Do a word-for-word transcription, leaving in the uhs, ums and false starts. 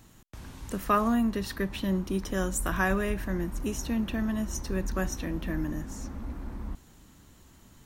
The following description details the highway from its eastern terminus to its western terminus.